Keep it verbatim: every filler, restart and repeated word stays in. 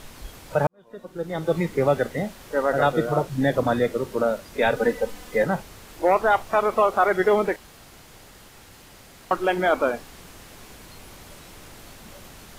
पर हमें उससे मतलब नहीं, हम तो अपनी सेवा करते हैं। सेवा आप भी थोड़ा पुण्य कमा लिया करो, थोड़ा प्यार भरे करके, है ना। बहुत है, आप सारे सारे वीडियो में देख, हॉटलाइन में आता है।